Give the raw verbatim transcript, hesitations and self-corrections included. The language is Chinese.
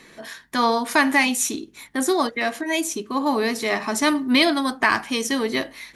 都放在一起。可是我觉得放在一起过后，我又觉得好像没有那么搭配，所以我就